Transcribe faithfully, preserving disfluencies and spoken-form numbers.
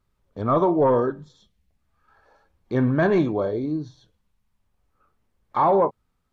In other words, in many ways, our